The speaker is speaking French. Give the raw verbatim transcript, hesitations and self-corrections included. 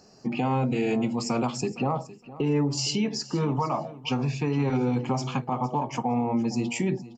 bien, les niveaux salaires, c'est bien. Et aussi parce que voilà, j'avais fait euh, classe préparatoire durant mes études.